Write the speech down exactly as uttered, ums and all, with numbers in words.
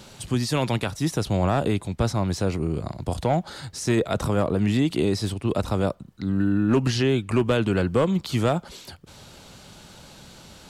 se positionne en tant qu'artiste à ce moment-là et qu'on passe un message euh, important, c'est à travers la musique et c'est surtout à travers l'objet global de l'album qui va